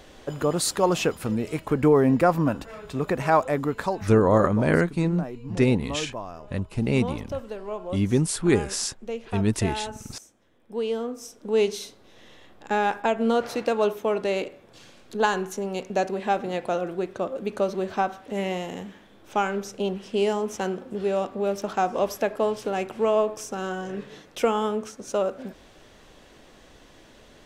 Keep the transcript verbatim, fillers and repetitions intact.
had got a scholarship from the Ecuadorian government to look at how agriculture. There are American, Danish, and Canadian, even Swiss imitations. Wheels which uh, are not suitable for the lands in, that we have in Ecuador we call, because we have uh, farms in hills, and we, we also have obstacles like rocks and trunks. So